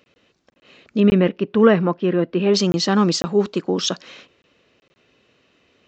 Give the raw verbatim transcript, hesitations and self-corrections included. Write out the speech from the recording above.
Nimimerkki Tulehmo kirjoitti Helsingin Sanomissa huhtikuussa,